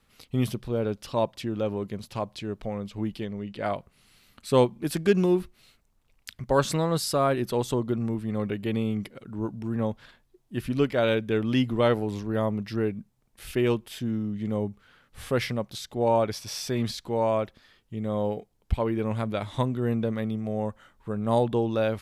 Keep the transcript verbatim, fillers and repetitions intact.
He needs to play at a top tier level against top tier opponents week in, week out. So it's a good move. Barcelona's side, it's also a good move. You know, they're getting, you know, if you look at it, their league rivals, Real Madrid, failed to, you know, freshen up the squad. It's the same squad. You know, probably they don't have that hunger in them anymore. Ronaldo left.